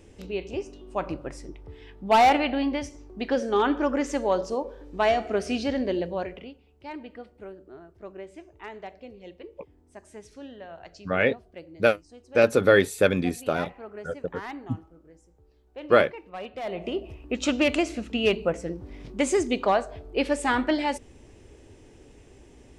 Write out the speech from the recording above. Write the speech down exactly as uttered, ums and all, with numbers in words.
It will be at least forty percent. Why are we doing this? Because non-progressive also, by a procedure in the laboratory, can become pro uh, progressive, and that can help in successful uh, achievement right. of pregnancy. That, so it's that's a very seventies style. Progressive and non-progressive. When we right. look at vitality, it should be at least fifty-eight percent. This is because if a sample has